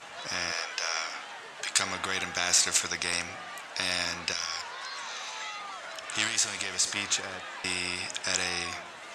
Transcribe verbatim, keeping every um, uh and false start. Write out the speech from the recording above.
and uh, become a great ambassador for the game. And uh, he recently gave a speech at the at a